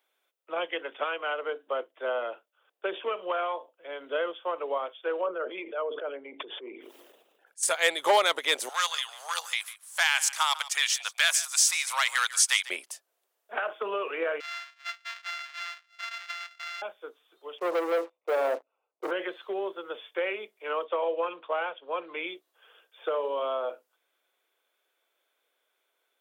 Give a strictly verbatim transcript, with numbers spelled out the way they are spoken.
not getting the time out of it, but uh, they swim well, and it was fun to watch. They won their heat. That was kind of neat to see. So, and going up against really, really fast competition, the best of the seas right here at the state meet. Absolutely, yeah. Yes, it's, we're swimming with uh, the biggest schools in the state. You know, it's all one class, one meet. So, uh,